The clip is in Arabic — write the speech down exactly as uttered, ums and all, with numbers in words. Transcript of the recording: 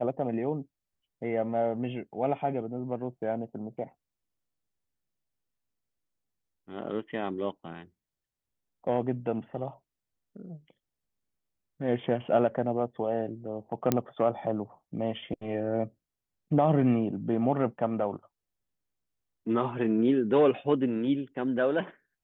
ثلاثة مليون هي ما مش ولا حاجة بالنسبة لروسيا يعني في المساحة. آه، روسيا عملاقة يعني. قوية جدا بصراحة. ماشي، هسألك أنا بقى سؤال، فكر لك في سؤال حلو. ماشي. آه، نهر النيل بيمر بكام دولة؟ نهر النيل، دول حوض النيل كام دولة؟